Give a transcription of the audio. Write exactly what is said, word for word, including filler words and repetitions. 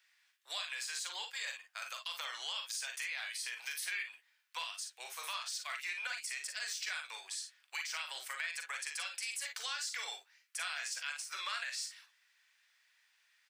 One is a Salopian, and the other loves a day out in the toon. But both of us are united as Jambos. We travel from Edinburgh to Dundee to Glasgow. Daz and the Manus.